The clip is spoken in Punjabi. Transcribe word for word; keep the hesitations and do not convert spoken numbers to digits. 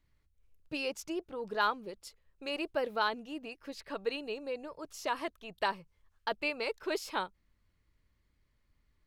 ਪੀਐੱਚ.ਡੀ. ਪ੍ਰੋਗਰਾਮ ਵਿੱਚ ਮੇਰੀ ਪ੍ਰਵਾਨਗੀ ਦੀ ਖੁਸ਼ਖ਼ਬਰੀ ਨੇ ਮੈਨੂੰ ਉਤਸ਼ਾਹਿਤ ਕੀਤਾ ਹੈ ਅਤੇ ਮੈਂ ਖੁਸ਼ ਹਾਂ।